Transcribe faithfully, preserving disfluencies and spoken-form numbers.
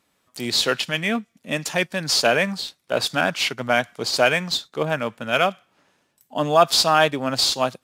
the search menu and type in settings, best match. She'll come back with settings. Go ahead and open that up. On the left side, you want to select